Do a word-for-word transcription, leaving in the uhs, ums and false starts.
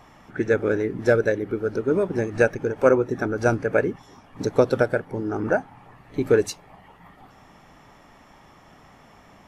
ক্রিয়াপদে জাবেদায় লিপিবদ্ধ করব যাতে করে পরবর্তীতে আমরা জানতে পারি যে কত টাকার পণ্য আমরা কি করেছি।